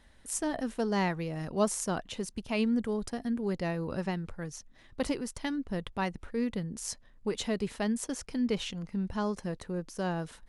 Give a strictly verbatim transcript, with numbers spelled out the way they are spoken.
Martha of Valeria was such as became the daughter and widow of emperors, but it was tempered by the prudence which her defenceless condition compelled her to observe.